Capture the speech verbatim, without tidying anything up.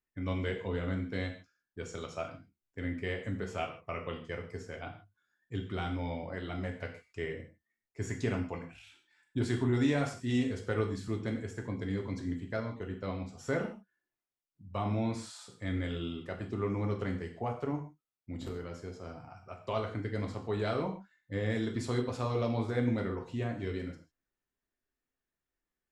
en donde obviamente ya se la saben. Tienen que empezar para cualquier que sea el plano, la meta que, que se quieran poner. Yo soy Julio Díaz y espero disfruten este contenido con significado que ahorita vamos a hacer. Vamos en el capítulo número treinta y cuatro. Muchas gracias a, a toda la gente que nos ha apoyado. El episodio pasado hablamos de numerología y de bienestar.